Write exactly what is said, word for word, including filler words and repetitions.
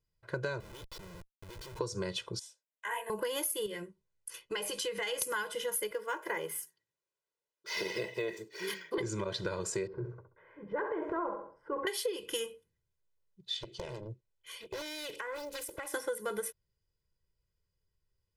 da Cosméticos. Ai, não conhecia. Mas se tiver esmalte, eu já sei que eu vou atrás. Esmalte da Rosseto. Já pensou? Super chique. Chique. E além disso, quais são suas bandas